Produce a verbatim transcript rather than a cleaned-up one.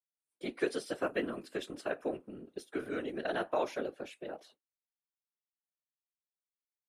Die kürzeste Verbindung zwischen zwei Punkten ist gewöhnlich mit einer Baustelle versperrt.